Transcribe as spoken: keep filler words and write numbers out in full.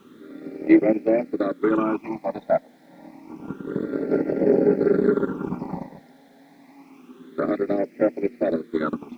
He went off without realizing what had happened. The hunter now carefully follows the animals.